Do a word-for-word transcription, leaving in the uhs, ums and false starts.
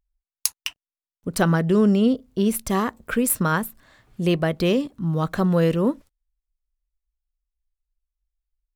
Utamaduni: Easter, Christmas, Labor Day, mwaka mweru.